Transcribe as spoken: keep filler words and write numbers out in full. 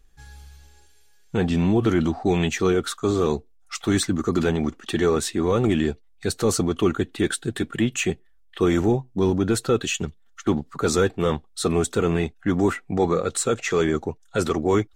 Один мудрый духовный человек сказал, что если бы когда-нибудь потерялось Евангелие и остался бы только текст этой притчи, то его было бы достаточно, чтобы показать нам, с одной стороны, любовь Бога Отца к человеку, а с другой